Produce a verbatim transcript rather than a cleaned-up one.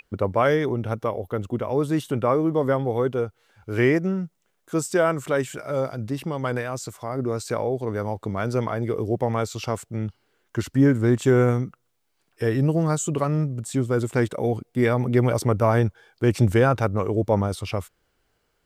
mit dabei und hat da auch ganz gute Aussicht. Und darüber werden wir heute reden. Christian, vielleicht äh, an dich mal meine erste Frage. Du hast ja auch, oder wir haben auch gemeinsam einige Europameisterschaften gespielt. Welche Erinnerung hast du dran? Beziehungsweise vielleicht auch, gehen wir erstmal dahin, welchen Wert hat eine Europameisterschaft?